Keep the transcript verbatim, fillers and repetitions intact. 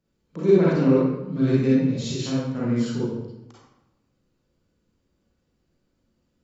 Bukit-Bintang Road, Meridian Institution of Primary School.